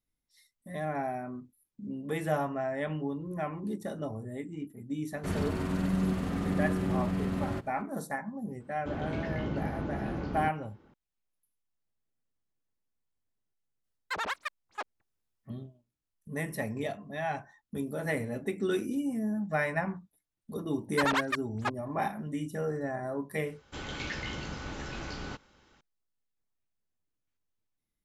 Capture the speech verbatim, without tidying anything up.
Thế là ừ, bây giờ mà em muốn ngắm cái chợ nổi đấy thì phải đi sáng sớm, người ta chỉ họp đến khoảng tám giờ sáng là người ta đã đã đã tan rồi. Ừ. Nên trải nghiệm, thế là mình có thể là tích lũy ờ, vài năm, có đủ tiền là rủ nhóm bạn đi chơi là ok.